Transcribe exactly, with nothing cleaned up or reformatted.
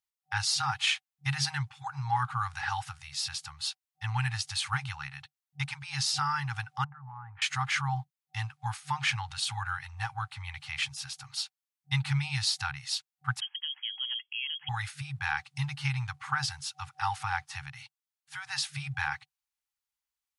As such, it is an important marker of the health of these systems, and when it is dysregulated, it can be a sign of an underlying structural and or functional disorder in network communication systems. In Kamiya's studies, participatory feedback indicating the presence of alpha activity. Through this feedback,